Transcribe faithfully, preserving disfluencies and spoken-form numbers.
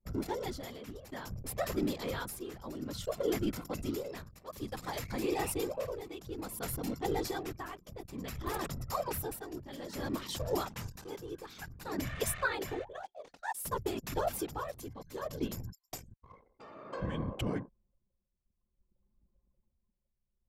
ثلاجة لذيذة. استخدمي أي عصير أو المشروب الذي تفضلينه، وفي دقائق قليلة سيكون لديك مصاصة مثلجة متعددة النكهات أو مصاصة مثلجة محشوة لذيذة حقا. اصنعي الحلول الخاصة بك. دولسي بارتي بوبلارلي من توي.